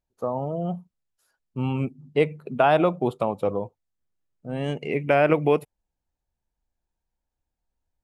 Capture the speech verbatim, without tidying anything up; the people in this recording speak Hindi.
तो हम्म, एक डायलॉग पूछता हूँ चलो। अ, एक डायलॉग बहुत